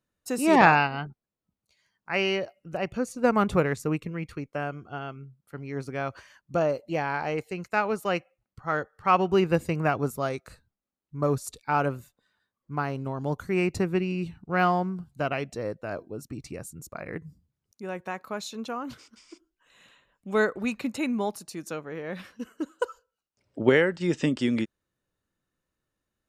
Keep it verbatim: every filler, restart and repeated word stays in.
to see yeah. that. I I posted them on Twitter, so we can retweet them um, from years ago. But yeah, I think that was like par- probably the thing that was like most out of my normal creativity realm that I did that was B T S inspired. You like that question, John? Where we contain multitudes over here. Where do you think Yoongi